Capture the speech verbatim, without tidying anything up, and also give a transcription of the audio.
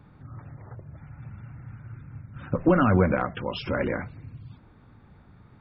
When I went out to Australia,